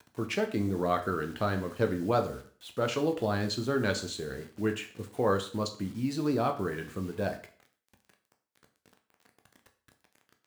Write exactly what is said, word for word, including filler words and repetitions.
For checking the rocker in time of heavy weather, special appliances are necessary, which, of course, must be easily operated from the deck.